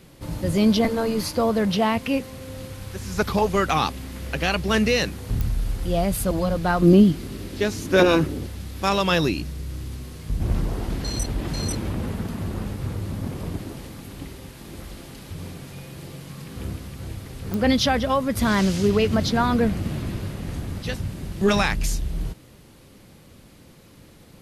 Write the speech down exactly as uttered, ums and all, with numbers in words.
Does InGen know you stole their jacket? This is a covert op. I gotta blend in. Yeah, so what about me? Just, uh, follow my lead. I'm gonna charge overtime if we wait much longer. Just relax.